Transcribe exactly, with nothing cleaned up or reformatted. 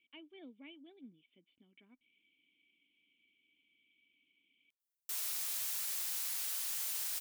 I will, right willingly, said Snowdrop.